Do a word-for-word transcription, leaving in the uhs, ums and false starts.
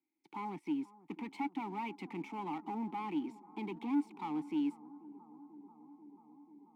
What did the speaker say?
policies that protect our right to control our own bodies and against policies